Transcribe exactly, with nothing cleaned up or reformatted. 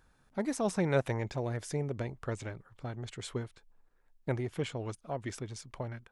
"I guess I'll say nothing until I have seen the bank president," replied Mister Swift, and the official was obviously disappointed.